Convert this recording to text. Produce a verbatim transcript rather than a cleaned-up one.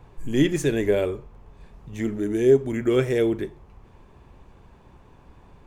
leydi Sénégal julɓe ɓe ɓuri ɗo hewde